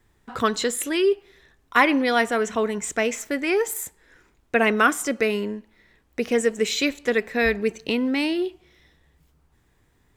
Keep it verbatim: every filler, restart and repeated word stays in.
Consciously, I didn't realize I was holding space for this, but I must have been, because of the shift that occurred within me